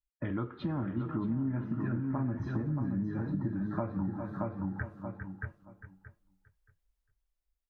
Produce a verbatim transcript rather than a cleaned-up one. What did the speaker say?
Elle obtient un diplôme universitaire de pharmacienne de l'université de Strasbourg.